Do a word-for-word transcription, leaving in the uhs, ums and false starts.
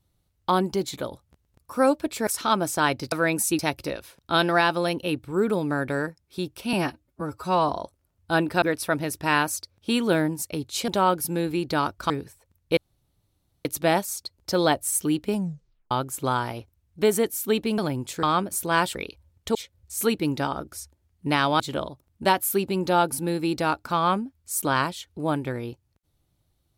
On digital, Crow patrols homicide detective, unraveling a brutal murder he can't recall. Uncovers from his past, he learns a chill dogs movie dot com truth. It, it's best to let sleeping dogs lie. Visit sleeping dog dot com slash free to watch Sleeping Dogs, now on digital. That's sleeping dogs movie dot com slash Wondery.